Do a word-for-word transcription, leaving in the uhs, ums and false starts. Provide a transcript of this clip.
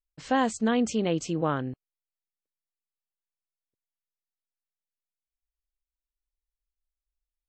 first nineteen eighty-one.